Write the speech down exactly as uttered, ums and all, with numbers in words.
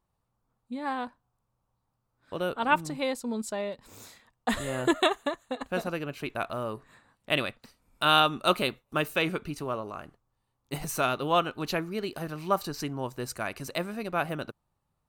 Yeah. Although, I'd have mm, to hear someone say it. Yeah. Depends how they're going to treat that O. Anyway. Um, okay, my favourite Peter Weller line is uh, the one which I really... I'd love to have seen more of this guy, because everything about him at the